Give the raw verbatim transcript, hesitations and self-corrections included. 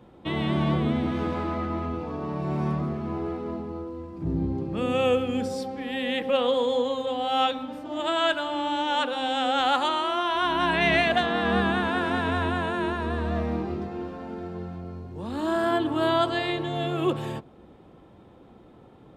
Most people long for another island, one where they knew